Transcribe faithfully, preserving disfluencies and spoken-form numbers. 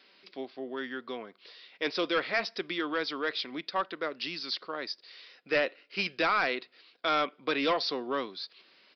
faithful for where you're going. And so there has to be a resurrection. We talked about Jesus Christ, that he died, uh, but he also rose.